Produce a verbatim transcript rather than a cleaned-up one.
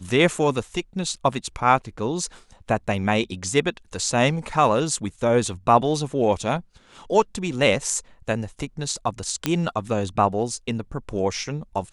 therefore the thickness of its particles, that they may exhibit the same colours with those of bubbles of water, ought to be less than the thickness of the skin of those bubbles in the proportion of